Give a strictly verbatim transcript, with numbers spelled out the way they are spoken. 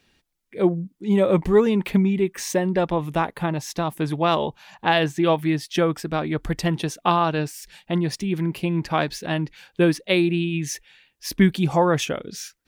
a, you know, a brilliant comedic send up of that kind of stuff, as well as the obvious jokes about your pretentious artists and your Stephen King types and those eighties spooky horror shows.